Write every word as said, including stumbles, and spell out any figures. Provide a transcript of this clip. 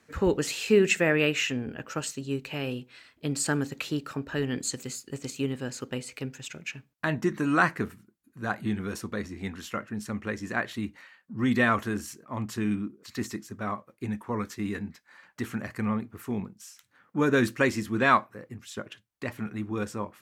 report was huge variation across the U K in some of the key components of this of this universal basic infrastructure. And did the lack of that universal basic infrastructure in some places actually read out as onto statistics about inequality and different economic performance? Were those places without their infrastructure definitely worse off?